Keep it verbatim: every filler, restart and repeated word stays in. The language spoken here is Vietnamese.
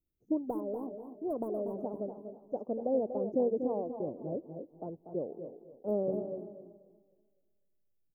Phun bài á, nhưng mà bà này là dạo gần dạo gần đây là toàn chơi cái trò kiểu đấy, toàn kiểu ờ